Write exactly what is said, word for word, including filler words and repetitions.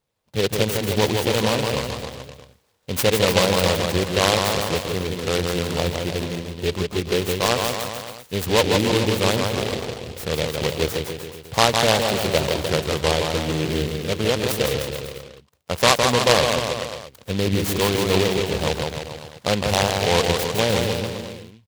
Pay attention to what we set our minds on. And setting our minds on good thoughts, uplifting, encouraging, life-giving, biblically based thoughts is what we were designed for. So that's what this podcast is about. We try to provide for you every episode a thought from above, and maybe a story to go with it to help unpack or explain